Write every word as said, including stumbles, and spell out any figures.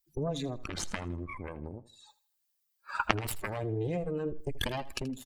Ложа каштановых волос. Она спала мерным и кратким